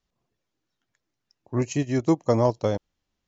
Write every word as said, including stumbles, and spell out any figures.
включить ютуб канал тайм